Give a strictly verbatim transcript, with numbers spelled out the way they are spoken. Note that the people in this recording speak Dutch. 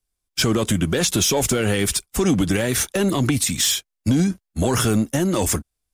Zodat u de beste software heeft voor uw bedrijf en ambities. Nu, morgen en over